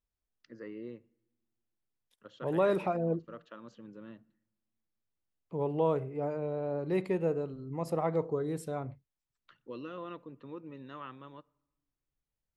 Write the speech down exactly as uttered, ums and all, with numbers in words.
زي ايه؟ رشح لي والله حاجه الح... كده، ما اتفرجتش على مصري من زمان. والله يعني آه، ليه كده؟ ده مصر حاجة كويسة يعني. والله وانا كنت مدمن نوعا ما مصر.